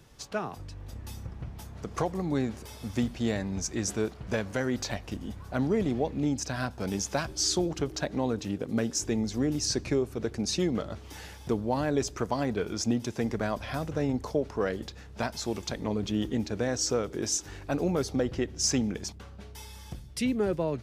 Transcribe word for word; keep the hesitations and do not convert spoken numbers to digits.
Start. The problem with V P Ns is that they're very techy, and really what needs to happen is that sort of technology that makes things really secure for the consumer. The wireless providers need to think about how do they incorporate that sort of technology into their service and almost make it seamless. T-Mobile